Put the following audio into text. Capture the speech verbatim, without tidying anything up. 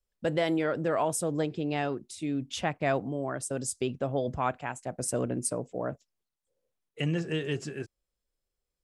but then you're, they're also linking out to check out more, so to speak, the whole podcast episode and so forth. And this, it's, it's